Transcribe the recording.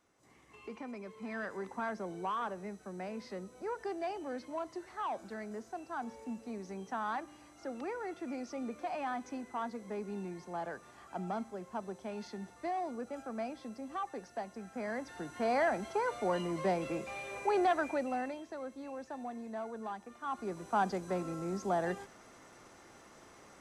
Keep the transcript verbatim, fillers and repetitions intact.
Becoming a parent requires a lot of information. Your good neighbors want to help during this sometimes confusing time. So we're introducing the K I T Project Baby Newsletter, a monthly publication filled with information to help expecting parents prepare and care for a new baby. We never quit learning, so if you or someone you know would like a copy of the Project Baby Newsletter,